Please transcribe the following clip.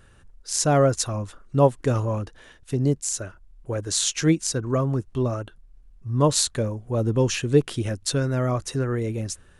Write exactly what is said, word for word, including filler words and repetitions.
Saratov, Novgorod, Vinnytsia, where the streets had run with blood, Moscow, where the Bolsheviki had turned their artillery against